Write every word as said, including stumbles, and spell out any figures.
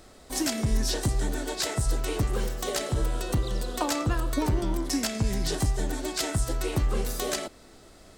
Just another chance to be with you. All I want is just another chance to be with you.